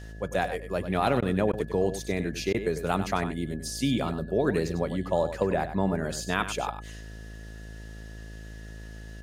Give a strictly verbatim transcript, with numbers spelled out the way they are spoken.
what that, like, you know, I don't really know what the gold standard shape is that I'm trying to even see on the board is and what you call a Kodak moment or a snapshot.